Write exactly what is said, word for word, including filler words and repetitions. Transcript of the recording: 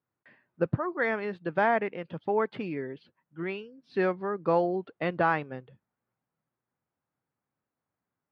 The program is divided into four tiers: green, silver, gold, and diamond.